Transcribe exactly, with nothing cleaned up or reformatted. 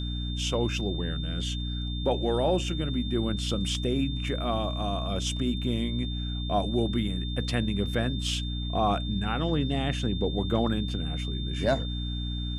social awareness. But we're also going to be doing some stage uh, uh, speaking. Uh, we'll be attending events, uh, not only nationally, but we're going internationally this yeah. year.